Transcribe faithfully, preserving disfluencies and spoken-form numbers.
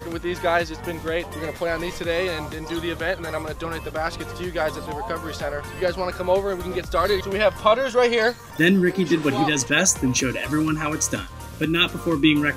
with these guys. It's been great. We're going to play on these today and, and do the event, and then I'm going to donate the baskets to you guys at the recovery center. If you guys want to come over and we can get started. So we have putters right here. Then Ricky did what he does best and showed everyone how it's done, but not before being recognized.